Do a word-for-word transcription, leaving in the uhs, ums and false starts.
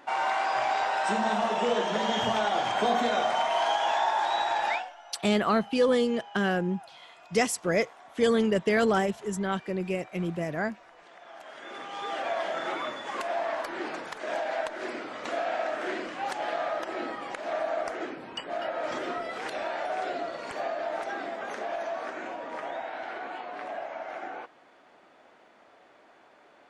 Do my heart good, make me proud. Fuck yeah. And are feeling um, desperate, feeling that their life is not going to get any better.